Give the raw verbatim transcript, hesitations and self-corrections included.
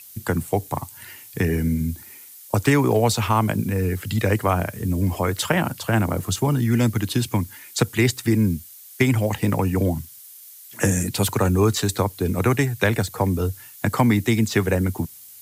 gør den frugtbar. Øhm, og derudover så har man, øh, fordi der ikke var nogen høje træer, træerne var forsvundet i Jylland på det tidspunkt, så blæste vinden benhårdt hen over jorden. Øh, så skulle der noget til at stoppe den, og det var det, Dalgas kom med. Han kom med ideen til, hvordan man kunne